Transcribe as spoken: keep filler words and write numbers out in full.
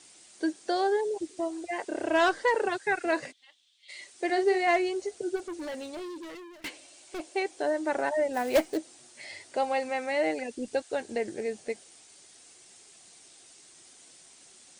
Pues toda la alfombra roja, roja, roja. Pero se veía bien chistoso, pues la niña y yo toda embarrada de labial. Como el meme del gatito con del este